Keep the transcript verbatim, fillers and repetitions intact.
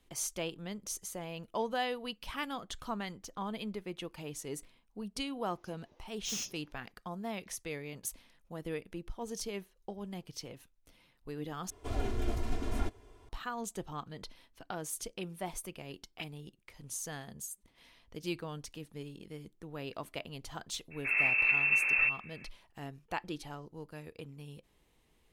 a statement saying, although we cannot comment on individual cases, we do welcome patient feedback on their experience, whether it be positive or negative. We would ask PALS department for us to investigate any concerns. They do go on to give me the, the way of getting in touch with their PALS department. Um, that detail will go in the